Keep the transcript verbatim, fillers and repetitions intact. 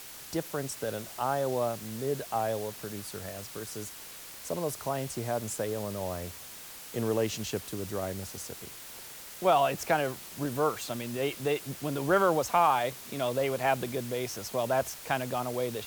difference that an Iowa, mid-Iowa producer has versus some of those clients you had in, say, Illinois in relationship to a dry Mississippi? Well, it's kind of reversed. I mean, they, they, when the river was high, you know, they would have the good basis. Well, that's kind of gone away this